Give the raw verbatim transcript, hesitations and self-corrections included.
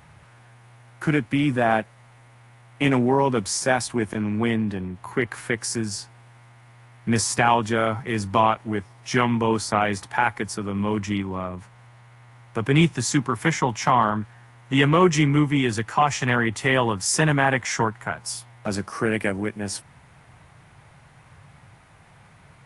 Could it be that, in a world obsessed with wind and quick fixes, nostalgia is bought with jumbo-sized packets of emoji love? But beneath the superficial charm, the Emoji Movie is a cautionary tale of cinematic shortcuts. As a critic, I've witnessed